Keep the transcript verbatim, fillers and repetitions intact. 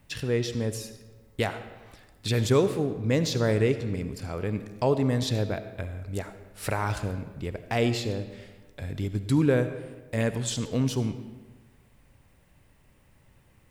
geweest met, ja, er zijn zoveel mensen waar je rekening mee moet houden. En al die mensen hebben uh, ja, vragen, die hebben eisen, uh, die hebben doelen. En het was een omsom